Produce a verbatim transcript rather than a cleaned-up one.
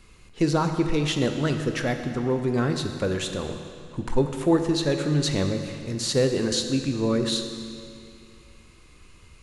His occupation at length attracted the roving eyes of Featherstone, who poked forth his head from his hammock and said in a sleepy voice,